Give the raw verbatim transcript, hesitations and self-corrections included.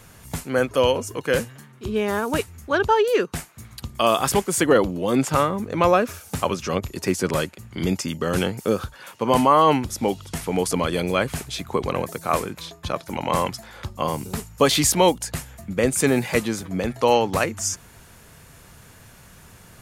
Menthols, okay. Yeah, wait, what about you? Uh, I smoked a cigarette one time in my life. I was drunk. It tasted like minty burning. Ugh. But my mom smoked for most of my young life. She quit when I went to college. Shout out to my moms. Um, but she smoked Benson and Hedges menthol lights.